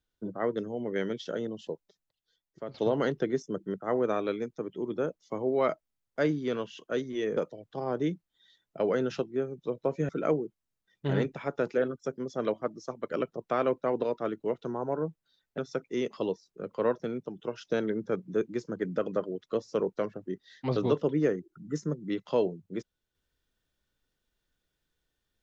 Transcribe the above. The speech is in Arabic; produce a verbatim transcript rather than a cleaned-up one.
متعود ان هو ما بيعملش اي نشاط. فطالما مظبوط. انت جسمك متعود على اللي انت بتقوله ده، فهو اي نش... اي تحطها عليه او اي نشاط جديد تحطها فيها في الاول. يعني مم. انت حتى هتلاقي نفسك مثلا لو حد صاحبك قال لك طب تعالى وبتاع وضغط عليك ورحت معاه مره، نفسك ايه خلاص قررت ان انت ما تروحش تاني، لان انت د- جسمك اتدغدغ وتكسر وبتاع مش عارف ايه. بس ده مظبوط. طبيعي، جسمك بيقاوم.